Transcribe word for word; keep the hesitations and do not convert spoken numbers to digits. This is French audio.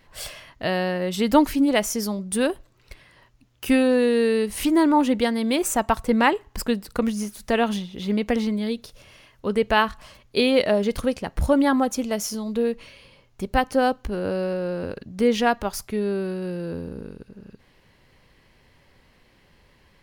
Euh, j'ai donc fini la saison deux, que finalement j'ai bien aimé. Ça partait mal, parce que comme je disais tout à l'heure, j'aimais pas le générique au départ, et euh, j'ai trouvé que la première moitié de la saison deux n'était pas top, euh, déjà parce que...